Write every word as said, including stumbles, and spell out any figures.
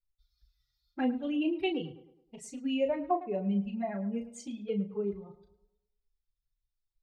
Mae'n flin gen i, es i wir anghofio mynd i mewn i'r tŷ yn y gwaelod.